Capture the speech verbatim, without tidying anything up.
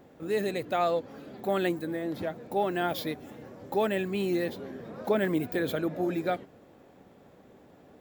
Desde el Estado, con la Intendencia, con ACE, con el MIDES, con el Ministerio de Salud Pública.